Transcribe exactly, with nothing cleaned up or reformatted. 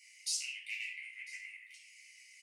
Started getting over to